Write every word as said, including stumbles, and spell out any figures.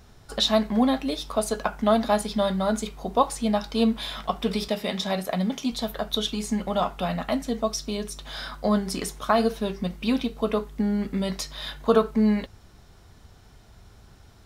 Erscheint monatlich, kostet ab neununddreißig neunundneunzig pro Box, je nachdem, ob du dich dafür entscheidest, eine Mitgliedschaft abzuschließen oder ob du eine Einzelbox wählst. Und sie ist prall gefüllt mit Beauty-Produkten, mit Produkten